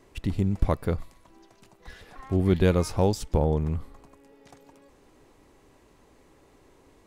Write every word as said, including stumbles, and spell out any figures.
ich die hinpacke. Wo wir der das Haus bauen.